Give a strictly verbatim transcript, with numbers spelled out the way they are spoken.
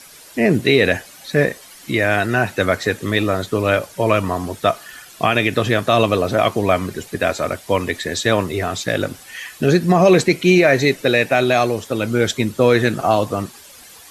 En tiedä. Se jää nähtäväksi, että millainen se tulee olemaan, mutta ainakin tosiaan talvella se akulämmitys pitää saada kondikseen, se on ihan selvä. No sitten mahdollisesti Kia esittelee tälle alustalle myöskin toisen auton,